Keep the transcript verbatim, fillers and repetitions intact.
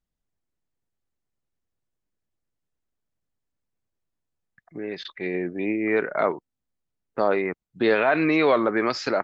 مش كبير أوي. طيب بيغني ولا بيمثل